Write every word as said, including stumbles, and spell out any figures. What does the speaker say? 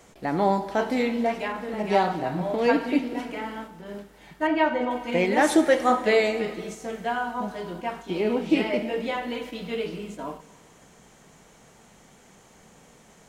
La montre, tu la gardes, la garde, la montre, tu la gardes. La garde est montée, et la soupe est trempée. Petit soldat rentré de quartier, j'aime bien les filles de l'église.